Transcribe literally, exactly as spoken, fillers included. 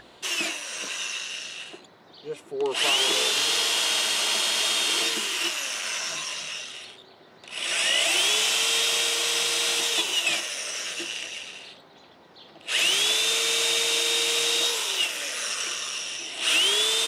Just four or five.